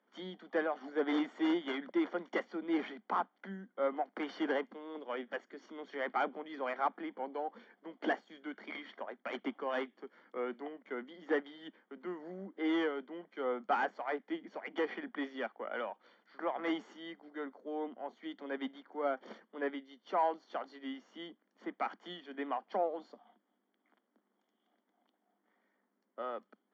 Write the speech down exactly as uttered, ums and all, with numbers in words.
Si tout à l'heure je vous avais laissé, il y a eu le téléphone qui a sonné, j'ai pas pu euh, m'empêcher de répondre, parce que sinon si j'avais pas répondu, ils auraient rappelé pendant, donc l'astuce de triche n'aurait pas été correcte, euh, donc vis-à-vis -vis de vous, et euh, donc euh, bah ça aurait été, ça aurait gâché le plaisir quoi. Alors je le remets ici, Google Chrome, ensuite on avait dit quoi? On avait dit Charles, Charles il est ici, c'est parti, je démarre Charles. Hop.